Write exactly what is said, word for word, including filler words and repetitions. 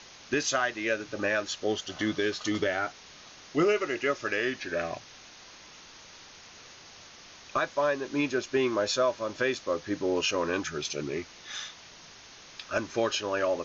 This idea that the man's supposed to do this, do that. We live in a different age now. I find that me just being myself on Facebook, people will show an interest in me. Unfortunately, all the